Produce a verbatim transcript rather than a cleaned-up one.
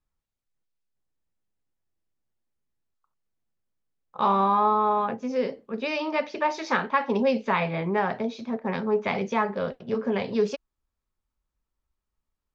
哦，就是我觉得应该批发市场它肯定会宰人的，但是它可能会宰的价格有可能有些。